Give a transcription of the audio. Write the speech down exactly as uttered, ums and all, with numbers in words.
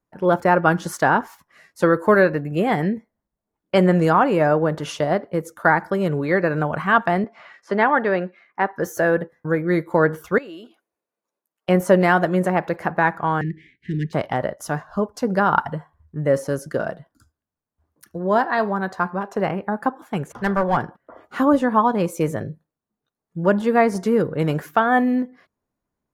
left out a bunch of stuff. So recorded it again. And then the audio went to shit. It's crackly and weird. I don't know what happened. So now we're doing episode re-record three. And so now that means I have to cut back on how much I edit. So I hope to God this is good. What I want to talk about today are a couple things. Number one, how was your holiday season? What did you guys do? Anything fun?